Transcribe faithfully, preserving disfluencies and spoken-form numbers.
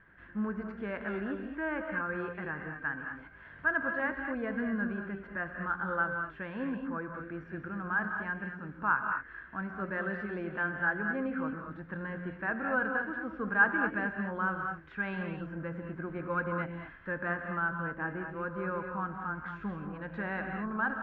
muzičke liste kao i radio stanice. Pa na početku jedan novitet, pesma Love Train, koju potpisuju Bruno Mars i Anderson .Paak. Oni su obeležili Dan zaljubljenih, odnosno četrnaesti februar, tako što su obradili pesmu Love Train iz osamdeset druge godine. To je pesma koju je tada izvodio Kon Funk Shun. Inače, Bruno Mars